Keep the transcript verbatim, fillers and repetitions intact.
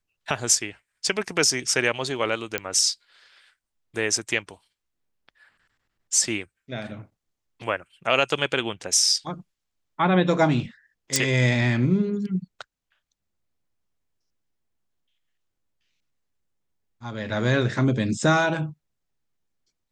Sí. Sí, porque pues sí, seríamos igual a los demás de ese tiempo. Sí. Claro. Bueno, ahora tú me preguntas. Ah, ahora me toca a mí. Sí. Eh, mm, a ver, a ver, déjame pensar.